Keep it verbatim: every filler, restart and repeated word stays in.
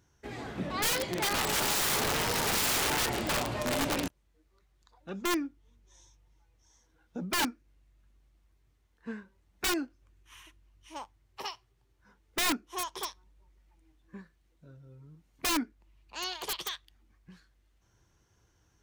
A boo! A boo! Boo! Boo! Uh, boo!